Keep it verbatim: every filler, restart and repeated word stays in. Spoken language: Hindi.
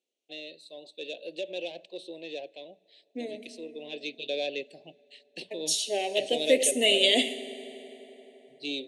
मैं सॉन्ग्स पे जा, जब मैं रात को सोने जाता हूँ तो मैं हम्म किशोर कुमार जी को लगा लेता हूँ तो अच्छा, ऐसा मतलब मेरा फिक्स चलता नहीं है। है जी